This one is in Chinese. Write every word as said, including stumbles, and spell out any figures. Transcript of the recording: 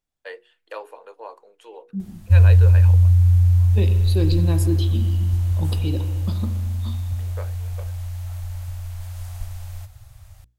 哎，药房的话，工作应该来得还好吧？对，所以现在是挺 OK 的。明白明白。